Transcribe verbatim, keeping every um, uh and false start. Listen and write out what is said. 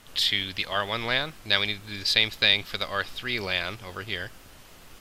to the R one LAN. Now we need to do the same thing for the R three LAN over here.